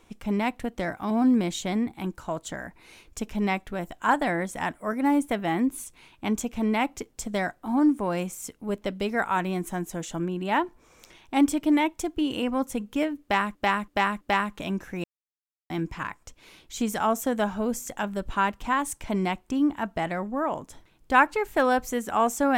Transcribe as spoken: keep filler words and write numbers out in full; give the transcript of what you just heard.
to connect with their own mission and culture, to connect with others at organized events, and to connect to their own voice with the bigger audience on social media, and to connect to be able to give back, back, back, back, and create impact. She's also the host of the podcast, Connecting a Better World. Doctor Phillips is also